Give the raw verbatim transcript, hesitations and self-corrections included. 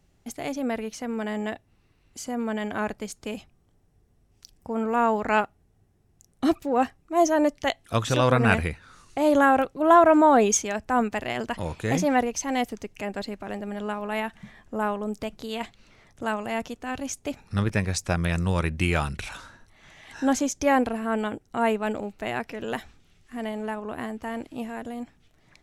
Sitten esimerkiksi semmoinen, semmoinen artisti kuin Laura, apua, mä en saa nyt... Onko se Laura Närhi? Ei, Laura, Laura Moisio Tampereelta. Okay. Esimerkiksi hänestä tykkään tosi paljon tämmöinen laulaja, laulun tekijä, laulaja, kitaristi. No mitenkäs tämä meidän nuori Diandra? No siis Diandrahan on aivan upea kyllä. Hänen lauluääntään ihailin